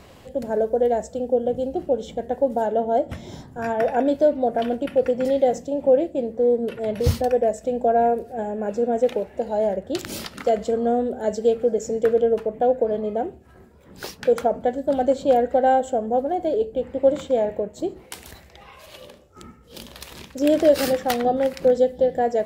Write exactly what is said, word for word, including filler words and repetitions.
একটু ভালো করে ডাস্টিং করলে কিন্তু পরিষ্কারটা খুব ভালো হয়। আর আমি তো মোটামুটি প্রতিদিনই ডাস্টিং করি, কিন্তু ডিপভাবে ডাস্টিং করা মাঝে মাঝে করতে হয় আর কি, যার জন্য আজকে একটু ড্রেসিং টেবিলের ওপরটাও করে নিলাম। তো সবটা তো তোমাদের শেয়ার করা সম্ভব নয়, তাই একটু একটু করে শেয়ার করছি। যেহেতু এখানে সঙ্গমের প্রজেক্টের কাজ